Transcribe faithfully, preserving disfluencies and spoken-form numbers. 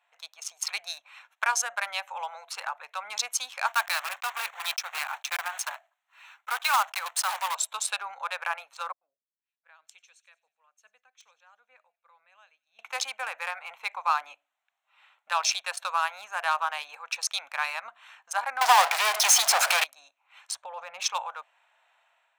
tisíc lidí, v Praze, Brně, v Olomouci a v Litoměřicích a také v Litovli, Uničově a Července. Protilátky obsahovalo sto sedm odebraných vzorků. V rámci české populace by tak šlo řádově o promile lidí, kteří byli virem infikováni. Další testování, zadávané Jihočeským krajem, zahrnovalo dvě tisícovky lidí. Z poloviny šlo o do...